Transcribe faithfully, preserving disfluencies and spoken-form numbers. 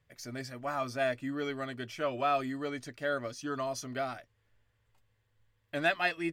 And they said, wow, Zach, you really run a good show. Wow, you really took care of us. You're an awesome guy. And that might lead